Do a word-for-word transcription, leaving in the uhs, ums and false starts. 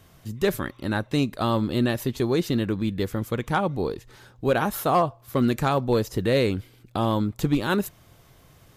It's different. And I think um, in that situation, it'll be different for the Cowboys. What I saw from the Cowboys today, um, to be honest,